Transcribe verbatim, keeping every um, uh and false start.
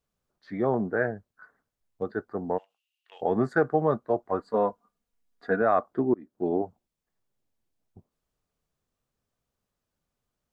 지겨운데 어쨌든 뭐 어느새 보면 또 벌써 제대 앞두고 있고.